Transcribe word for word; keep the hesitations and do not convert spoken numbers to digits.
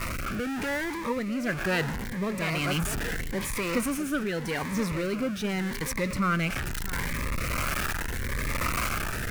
been good. Oh, and these are good. Well done, okay, Annie. Let's, let's see. Because this is the real deal. This is really good gin. It's good tonic.